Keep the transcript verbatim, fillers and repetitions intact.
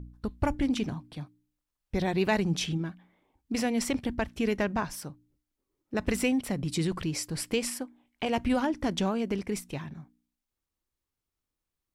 proprio in ginocchio. Per arrivare in cima bisogna sempre partire dal basso. La presenza di Gesù Cristo stesso è la più alta gioia del cristiano.